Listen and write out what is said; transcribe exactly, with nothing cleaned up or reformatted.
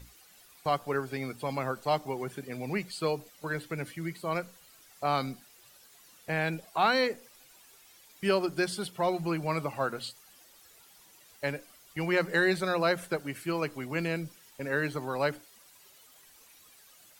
talk about everything that's on my heart, talk about with it in one week. So we're going to spend a few weeks on it. Um, and I feel that this is probably one of the hardest. And you know, we have areas in our life that we feel like we win in, and areas of our life